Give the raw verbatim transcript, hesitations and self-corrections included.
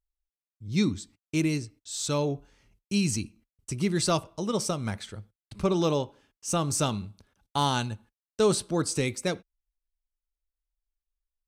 use. It is so easy to give yourself a little something extra, to put a little some some on those sports takes that